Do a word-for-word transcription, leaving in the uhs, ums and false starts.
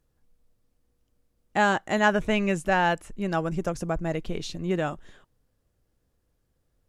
Uh, another thing is that, you know, when he talks about medication, you know,